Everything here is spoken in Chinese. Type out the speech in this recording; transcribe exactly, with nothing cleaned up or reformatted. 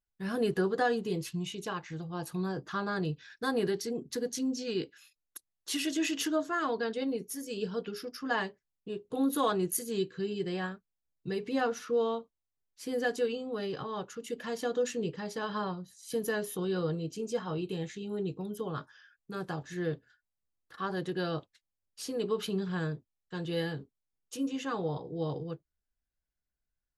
然后你得不到一点情绪价值的话，从那他那里，那你的经这个经济其实就是吃个饭。我感觉你自己以后读书出来，你工作你自己可以的呀，没必要说现在就因为哦出去开销都是你开销哈，现在所有你经济好一点是因为你工作了，那导致他的这个心理不平衡，感觉经济上我我我